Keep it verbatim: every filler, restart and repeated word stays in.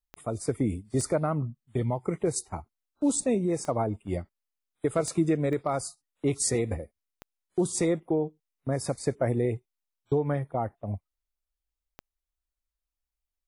फलसफी जिसका नाम डेमोक्रिटस था, उसने ये सवाल किया कि फर्ज कीजिए मेरे पास एक सेब है, उस सेब को मैं सबसे पहले दो में काटता हूं,